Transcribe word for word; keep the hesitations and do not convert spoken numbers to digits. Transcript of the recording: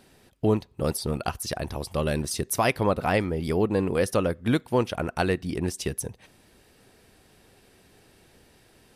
und neunzehnhundertachtzig tausend Dollar investiert. zwei Komma drei Millionen U S-Dollar. Glückwunsch an alle, die investiert sind.